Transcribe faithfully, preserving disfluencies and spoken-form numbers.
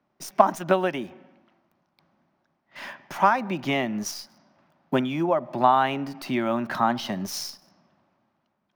responsibility. Pride begins when you are blind to your own conscience